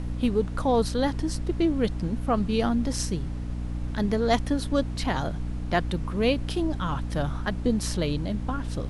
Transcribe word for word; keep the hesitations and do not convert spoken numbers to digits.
He would cause letters to be written from beyond the sea, and the letters would tell that the great King Arthur had been slain in battle.